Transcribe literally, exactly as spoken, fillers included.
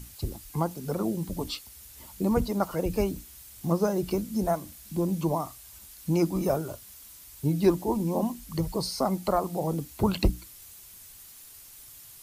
ci la màkk dara wump ko ci li ma ci naqari kay Masaalikul Jinaan doon juma néegu yàlla ñu jël ko ñoom def ko central boo xam ne politique